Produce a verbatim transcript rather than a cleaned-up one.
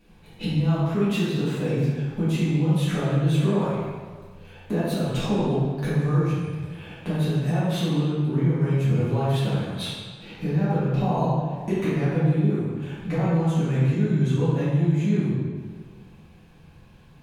He now preaches the faith which he once tried to destroy. That's a total conversion. That's an absolute rearrangement of lifestyles. It happened to Paul. It can happen to you. God wants to make you usable and use you.